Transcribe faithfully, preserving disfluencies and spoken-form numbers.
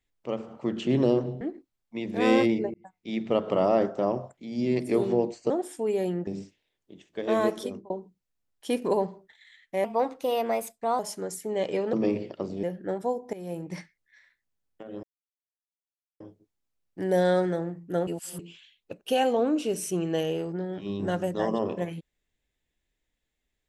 Pra curtir, né? Hum? Me Ah, que ver legal. e ir pra praia e tal. E eu Sim, volto também. não fui ainda. A gente fica Ah, que revezando bom. Que bom. É bom porque é mais próximo, assim, né? Eu não, também, às vezes. não voltei ainda. Não, não, não. Eu fui. É porque é longe, assim, né? Eu não, na Sim, não, verdade, para não. ir.